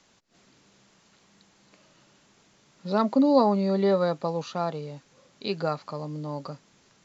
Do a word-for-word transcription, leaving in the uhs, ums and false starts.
замкнула у нее левое полушарие и гавкала много